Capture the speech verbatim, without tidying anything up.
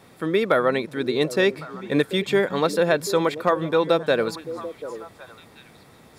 For me, by running it through the intake, in the future, unless it had so much carbon buildup that it was